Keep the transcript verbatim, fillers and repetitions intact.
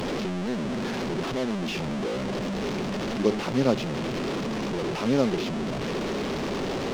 우리 하나님이시는데 이거 당연하죠. 당연한 것입니다.